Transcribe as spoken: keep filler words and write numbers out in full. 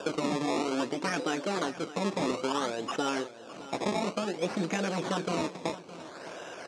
with the cats like that, it's just fun for the forward, so I think this is going to be something